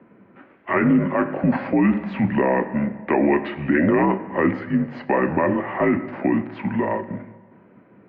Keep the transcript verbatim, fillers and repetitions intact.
Einen Akku vollzuladen dauert länger, als ihn zweimal halb vollzuladen.